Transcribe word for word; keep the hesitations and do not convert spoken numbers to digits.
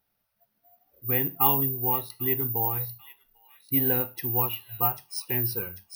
When Alvin was a little boy, he loved to watch Bud Spencer.